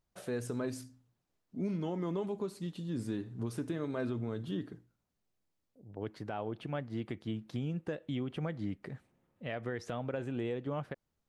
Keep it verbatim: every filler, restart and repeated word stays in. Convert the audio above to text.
festa, mas o nome eu não vou conseguir te dizer. Você tem mais alguma dica? Vou te dar a última dica aqui, quinta e última dica. É a versão brasileira de uma festa.